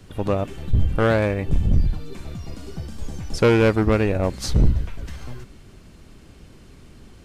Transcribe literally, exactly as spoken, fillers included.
Leveled up. Hooray. So did everybody else.